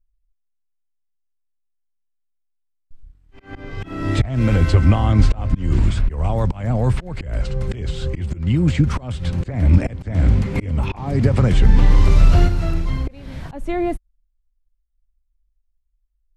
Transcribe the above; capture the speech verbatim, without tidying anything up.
Ten minutes of non-stop news. Your hour-by-hour forecast. This is the news you trust. ten at ten in high definition. A serious